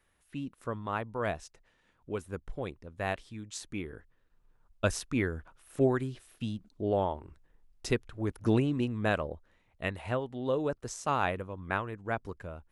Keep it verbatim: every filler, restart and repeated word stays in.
feet from my breast was the point of that huge spear, a spear forty feet long, tipped with gleaming metal, and held low at the side of a mounted replica